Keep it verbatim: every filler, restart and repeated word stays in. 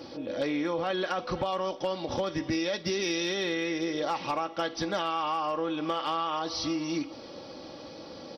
أيها الأكبر قم خذ بيدي، أحرقت نار المآسي.